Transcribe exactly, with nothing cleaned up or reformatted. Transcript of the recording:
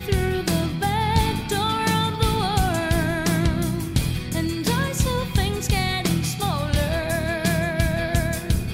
through the back door of the world, and I saw things getting smaller.